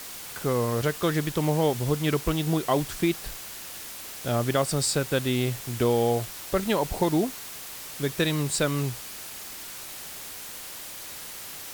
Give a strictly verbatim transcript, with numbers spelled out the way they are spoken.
řekl, že by to mohlo vhodně doplnit můj outfit. Vydal jsem se tedy do prvního obchodu, ve kterém jsem